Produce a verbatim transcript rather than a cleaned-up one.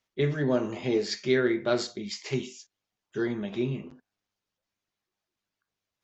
Everyone has Gary Busby's teeth. Dream again.